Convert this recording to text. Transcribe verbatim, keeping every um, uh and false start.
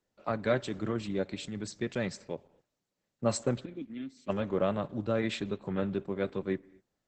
Agacie grozi jakieś niebezpieczeństwo. Następnego dnia z samego rana udaje się do komendy powiatowej